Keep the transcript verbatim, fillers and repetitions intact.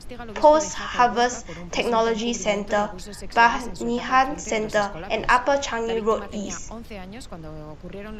Post-Harvest Technology Center, Bayanihan Center, and Upper Changi Road East.